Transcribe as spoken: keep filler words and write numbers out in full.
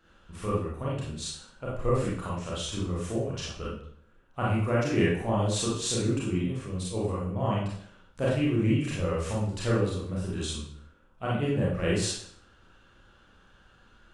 further acquaintance, a perfect contrast to her former chaplain, and he gradually acquired such salutary influence over her mind that he relieved her from the terrors of Methodism, and in their place